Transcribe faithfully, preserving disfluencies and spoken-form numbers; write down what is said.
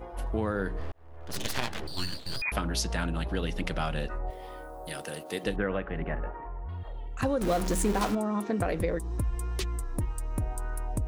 or founders sit down and like really think about it, you know, they, they, they're likely to get it. I would love to see that more often, but I very